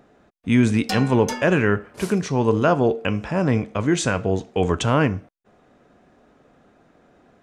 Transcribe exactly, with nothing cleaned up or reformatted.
Use the envelope editor to control the level and panning of your samples over time.